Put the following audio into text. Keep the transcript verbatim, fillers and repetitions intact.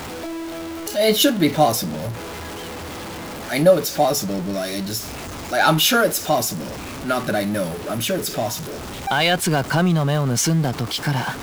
It should be possible. I know it's possible, but like I just like I'm sure it's possible. Not that I know. I'm sure it's possible. あやつが神の目を盗んだ時から